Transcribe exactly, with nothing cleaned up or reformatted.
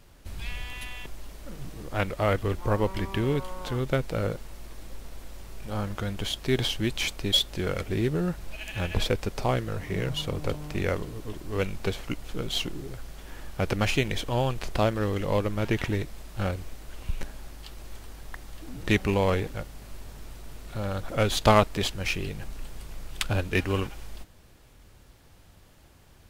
and I will probably do do that. Uh, I'm going to still switch this to a lever and set the timer here, so that the uh, when the uh, the machine is on, the timer will automatically uh, deploy uh, uh, uh, start this machine, and it will